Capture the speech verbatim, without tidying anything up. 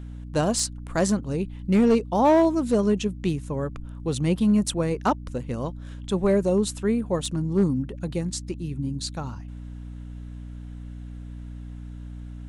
Thus, presently, nearly all the village of Beethorpe was making its way up the hill to where those three horsemen loomed against the evening sky.